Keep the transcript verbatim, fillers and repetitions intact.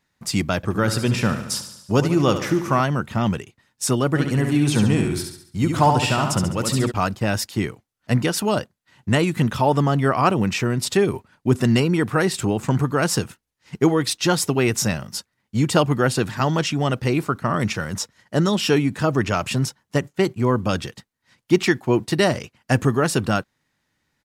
To you by Progressive Insurance. Whether you love true crime or comedy, celebrity interviews or news, you call the shots on what's in your podcast queue. And guess what? Now you can call them on your auto insurance too with the Name Your Price tool from Progressive. It works just the way it sounds. You tell Progressive how much you want to pay for car insurance, and they'll show you coverage options that fit your budget. Get your quote today at progressive dot com.